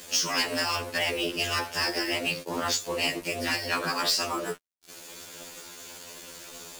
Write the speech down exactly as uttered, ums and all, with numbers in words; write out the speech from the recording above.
Solenda del premi i l'acte acadèmic corresponent tindran lloc a Barcelona.